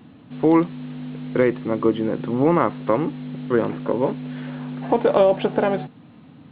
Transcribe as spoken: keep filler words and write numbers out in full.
full rate na godzinę dwunastą, wyjątkowo. Postaramy się